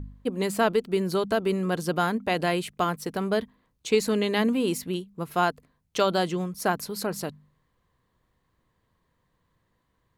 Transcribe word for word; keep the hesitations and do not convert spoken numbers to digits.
इब्न साबित बिन जोता बिन मरज़बान पैदाइश पाँच सितंबर छः सौ निन्यानवे ईस्वी, वफ़ात चौदह जून सात सौ सड़सठ।